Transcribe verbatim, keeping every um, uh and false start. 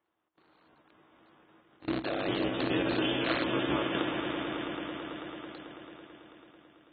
Да, я тебе посмотрю.